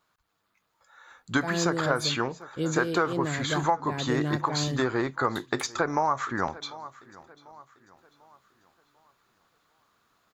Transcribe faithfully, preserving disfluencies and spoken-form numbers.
Depuis sa création, cette œuvre fut souvent copiée et considérée comme extrêmement influente.